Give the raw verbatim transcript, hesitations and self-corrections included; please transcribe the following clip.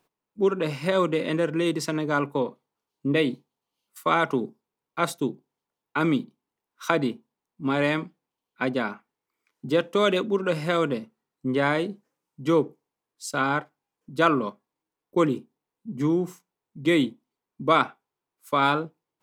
ɓurɗe heewde e nder leydi Sénégal ko Ndey, Fatou, Astou, Ami, Khady, Marème, Adja. Jettoɗe ɓurɗe heewde Ndiaye, Diop, Sarr, Diallo, Koli, Diouf, Gueye, Ba, Fall,